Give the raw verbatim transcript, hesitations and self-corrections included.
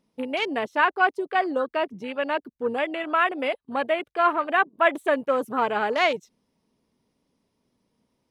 एहने नशा कऽ चुकल लोकक जीवनक पुनर्निर्माणमे मदति कऽ हमरा बड्ड सन्तोष भऽ रहल अछि।